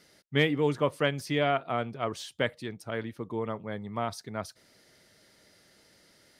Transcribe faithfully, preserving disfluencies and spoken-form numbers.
Mate, you've always got friends here, and I respect you entirely for going out wearing your mask and asking